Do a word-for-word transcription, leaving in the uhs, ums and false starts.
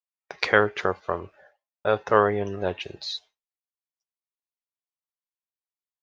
A character from Arthurian legends.